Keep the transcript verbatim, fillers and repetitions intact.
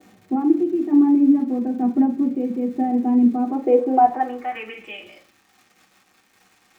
వంశీకి సంబంధించిన ఫొటోస్ అప్పుడప్పుడు షేర్ చేస్తారు, కానీ పాప ఫేస్ని మాత్రం ఇంకా రివీల్ చేయలేదు.